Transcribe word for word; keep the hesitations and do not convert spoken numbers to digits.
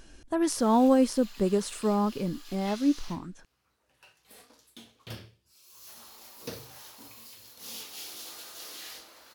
There is always the biggest frog in every pond.